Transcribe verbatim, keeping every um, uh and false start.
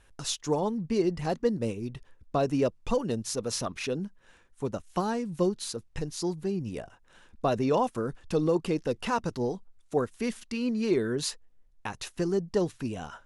A strong bid had been made by the opponents of assumption for the five votes of Pennsylvania, by the offer to locate the capital for fifteen years at Philadelphia.